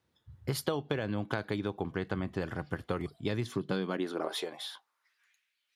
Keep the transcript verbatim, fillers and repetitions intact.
Esta ópera nunca ha caído completamente del repertorio y ha disfrutado de varias grabaciones.